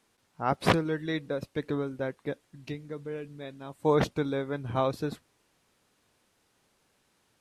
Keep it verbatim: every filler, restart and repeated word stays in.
Absolutely despicable that gingerbread men are forced to live in houses